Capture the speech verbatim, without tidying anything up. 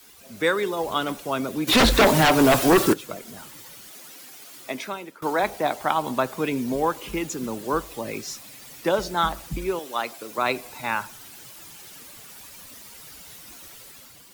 very low unemployment. We just don't have enough workers right now. And trying to correct that problem by putting more kids in the workplace does not feel like the right path